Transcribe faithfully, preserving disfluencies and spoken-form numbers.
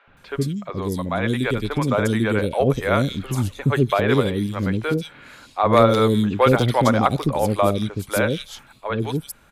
Tim, also, also meine Liga, der Tim und seine Liga, der auch er. Ich habe euch beide, wenn ich mal möchte. Aber ähm, ich wollte halt schon mal meine Akkus aufladen für Splash. Aber ich wusste